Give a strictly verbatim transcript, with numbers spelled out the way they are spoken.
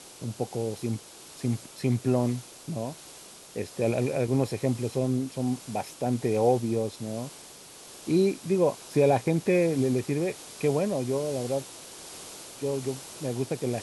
un poco sim, sim, simplón, ¿no? Este, al, algunos ejemplos son, son bastante obvios, ¿no? Y digo, si a la gente le, le sirve, qué bueno, yo la verdad, yo, yo me gusta que la